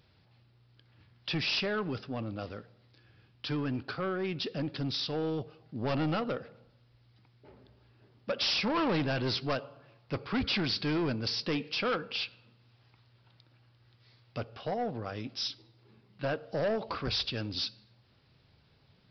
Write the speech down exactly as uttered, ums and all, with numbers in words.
to share with one another, to encourage and console one another. But surely that is what the preachers do in the state church. But Paul writes that all Christians